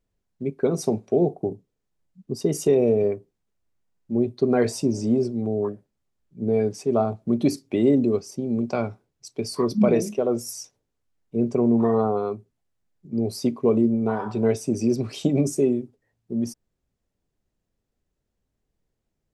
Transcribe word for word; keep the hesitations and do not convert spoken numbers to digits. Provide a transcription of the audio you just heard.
me cansa um pouco. Não sei se é muito narcisismo, né? Sei lá, muito espelho, assim, muita, as pessoas parece Uhum. que elas entram numa, num ciclo ali na- de narcisismo que não sei, eu me